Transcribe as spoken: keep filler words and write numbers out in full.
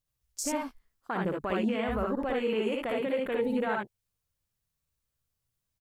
ச்சே, அந்த பையன் வகுப்பறையிலேயே கைகளை கழுவுகிறான்.